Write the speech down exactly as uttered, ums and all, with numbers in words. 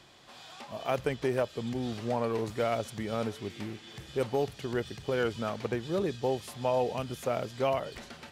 I think they have to move one of those guys, to be honest with you. They're both terrific players now, but they're really both small, undersized guards.